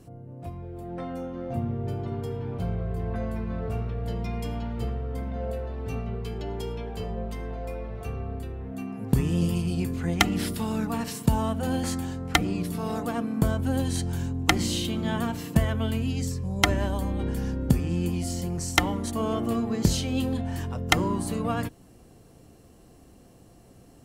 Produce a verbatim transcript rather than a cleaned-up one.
We pray for our fathers, pray for our mothers, wishing our families well. We sing songs for the wishing of those who are